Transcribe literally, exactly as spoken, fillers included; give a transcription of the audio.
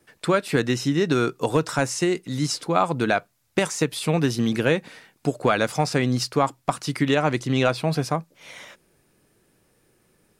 Toi, tu as décidé de retracer l'histoire de la perception des immigrés. Pourquoi ? La France a une histoire particulière avec l'immigration, c'est ça ?